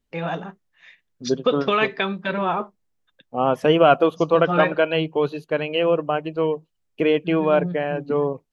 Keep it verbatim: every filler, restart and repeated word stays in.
ये वाला। उसको बिल्कुल थोड़ा उसको। कम करो आप। हाँ सही बात है, उसको उसको थोड़ा थोड़ा। कम करने की कोशिश करेंगे। और बाकी जो क्रिएटिव वर्क है, जो हम्म,